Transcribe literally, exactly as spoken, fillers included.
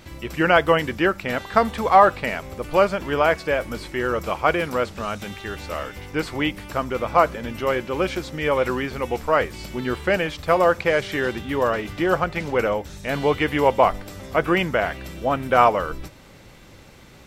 If you're not going to deer camp, come to our camp, the pleasant, relaxed atmosphere of the Hut Inn restaurant in Kearsarge. This week, come to the Hut and enjoy a delicious meal at a reasonable price. When you're finished, tell our cashier that you are a deer hunting widow and we'll give you a buck. A greenback, one dollar.